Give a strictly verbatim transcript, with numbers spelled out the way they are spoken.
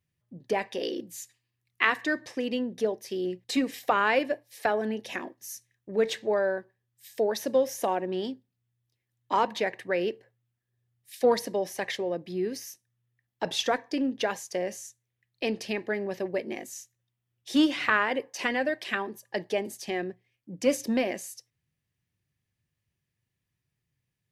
decades after pleading guilty to five felony counts, which were forcible sodomy, object rape, forcible sexual abuse, obstructing justice, and tampering with a witness. He had ten other counts against him dismissed